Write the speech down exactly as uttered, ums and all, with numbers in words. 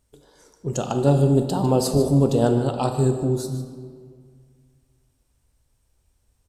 unter anderem mit damals hochmodernen Arkebusen.